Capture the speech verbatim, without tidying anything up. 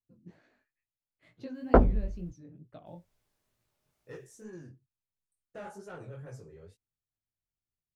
就是那娱乐性质很高。哎，是大致上你会看什么游戏？